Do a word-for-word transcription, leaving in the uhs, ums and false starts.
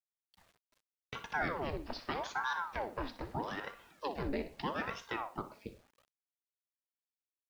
Es fan sonar bastant i també cada vegada estem poc fi.